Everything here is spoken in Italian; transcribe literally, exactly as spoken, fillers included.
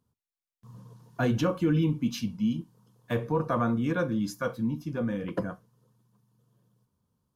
Ai Giochi olimpici di è portabandiera degli Stati Uniti d'America.